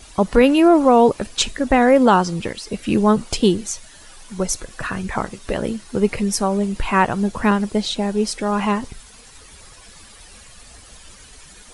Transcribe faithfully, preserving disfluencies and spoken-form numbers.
I'll bring you a roll of chickerberry lozenges if you won't tease, whispered kind-hearted Billy, with a consoling pat on the crown of the shabby straw hat.